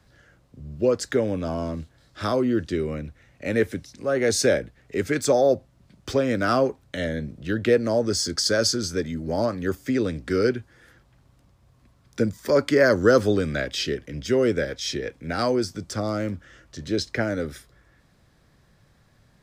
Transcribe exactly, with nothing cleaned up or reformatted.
what's going on, how you're doing. And if it's, like I said, if it's all playing out and you're getting all the successes that you want and you're feeling good, then fuck yeah, revel in that shit. Enjoy that shit. Now is the time to just kind of